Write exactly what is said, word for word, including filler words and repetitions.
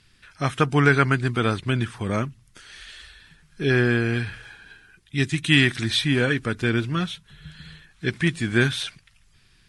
αυτά που λέγαμε την περασμένη φορά, ε, γιατί και η Εκκλησία, οι πατέρες μας, επίτηδες